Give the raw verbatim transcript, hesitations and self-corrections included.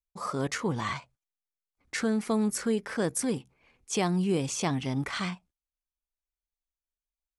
何处来？春风催客醉，江月向人开。